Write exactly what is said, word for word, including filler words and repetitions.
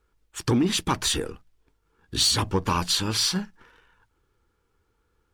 V tom již patřil. Zapotácel se